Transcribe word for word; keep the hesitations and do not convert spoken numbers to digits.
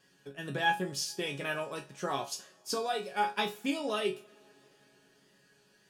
and the bathrooms stink, and I don't like the troughs. So, like, I, I feel like